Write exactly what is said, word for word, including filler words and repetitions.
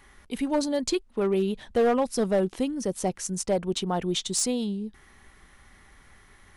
If he was an antiquary, there are lots of old things at Saxonsteade which he might wish to see.